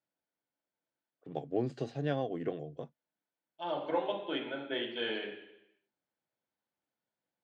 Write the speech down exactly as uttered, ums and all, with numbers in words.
그럼 막 몬스터 사냥하고 이런 건가? 아, 그런 것도 있는데 이제